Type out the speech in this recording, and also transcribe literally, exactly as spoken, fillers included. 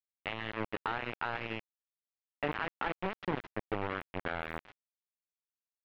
And I, I, and I, I mentioned before that